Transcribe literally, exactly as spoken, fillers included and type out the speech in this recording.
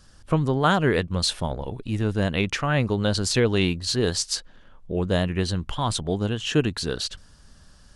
From the latter it must follow either that a triangle necessarily exists, or that it is impossible that it should exist.